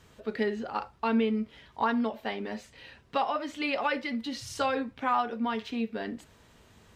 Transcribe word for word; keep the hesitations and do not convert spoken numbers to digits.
because I, I mean, I'm not famous. But obviously I'm just so proud of my achievements.